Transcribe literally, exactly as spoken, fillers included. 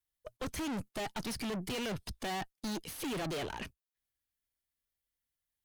och tänkte att vi skulle dela upp det i fyra delar.